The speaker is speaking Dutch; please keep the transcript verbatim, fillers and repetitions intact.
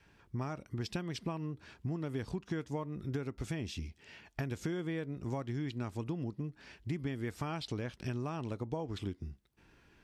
Maar bestemmingsplannen moeten weer goedkeurd worden door de provincie. En de voorwaarden waar de huizen naar voldoen moeten, die zijn weer vastgelegd in landelijke bouwbesluiten.